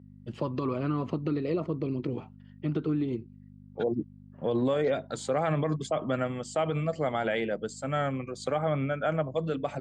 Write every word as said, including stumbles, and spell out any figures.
بتفضلوا يعني؟ انا بفضل العيله، افضل مطروح. انت تقول لي ايه؟ وال- والله الصراحه انا برضو صعب، انا مش صعب ان أنا اطلع مع العيله، بس انا من الصراحه ان انا أنا بفضل البحر